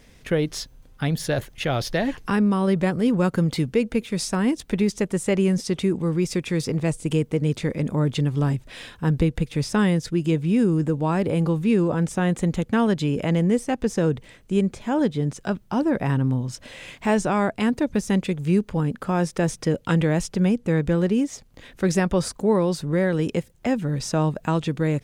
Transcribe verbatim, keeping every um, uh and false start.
Traits. I'm Seth Shostak. I'm Molly Bentley. Welcome to Big Picture Science, produced at the SETI Institute, where researchers investigate the nature and origin of life. On Big Picture Science, we give you the wide-angle view on science and technology, and in this episode, the intelligence of other animals. Has our anthropocentric viewpoint caused us to underestimate their abilities? For example, squirrels rarely, if ever, solve algebraic